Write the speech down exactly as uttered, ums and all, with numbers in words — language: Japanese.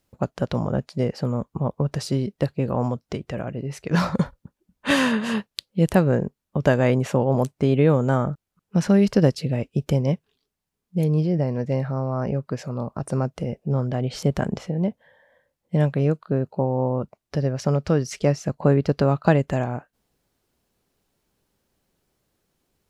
かった友達で、その、まあ、私だけが思っていたらあれですけど。いや、多分、お互いにそう思っているような、まあ、そういう人たちがいてね。で、にじゅう代の前半はよくその、集まって飲んだりしてたんですよね。で、なんかよくこう、例えばその当時付き合ってた恋人と別れたら、